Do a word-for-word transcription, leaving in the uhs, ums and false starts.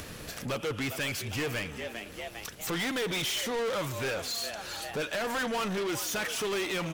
let there be thanksgiving. For you may be sure of this, that everyone who is sexually immoral